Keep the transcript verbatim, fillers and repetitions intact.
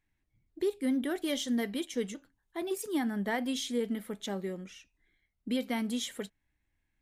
Bir gün dört yaşında bir çocuk annesinin yanında dişlerini fırçalıyormuş. Birden diş fırçalıyormuş.